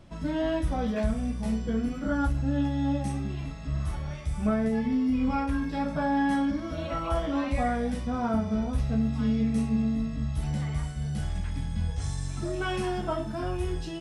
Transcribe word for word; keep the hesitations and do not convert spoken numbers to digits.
แม่ก็ยังคงเป็นรักแท้ไม่มีวันจะแปรร้อยลงไปถ้ารักกันจริงในบางครั้ง